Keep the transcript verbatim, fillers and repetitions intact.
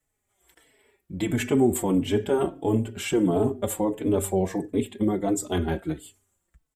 Die Bestimmung von Jitter und Shimmer erfolgt in der Forschung nicht immer ganz einheitlich.